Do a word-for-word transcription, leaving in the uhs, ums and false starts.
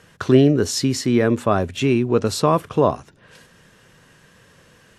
Clean the C C M five G with a soft cloth.